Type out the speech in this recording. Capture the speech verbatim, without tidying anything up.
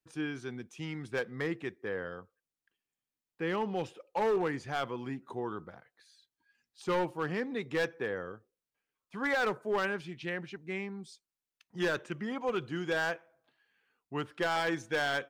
and the teams that make it there, they almost always have elite quarterbacks. So for him to get there, three out of four N F C Championship games, yeah, to be able to do that with guys that